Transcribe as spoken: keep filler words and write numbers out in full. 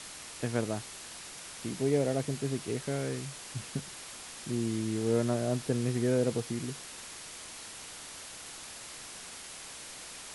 Es verdad. Sí, pues y ahora la gente se queja y, y bueno, antes ni siquiera era posible.